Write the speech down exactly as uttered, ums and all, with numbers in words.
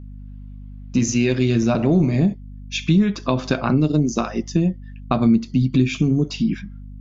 Die Serie Salome spielt auf der anderen Seite aber mit biblischen Motiven.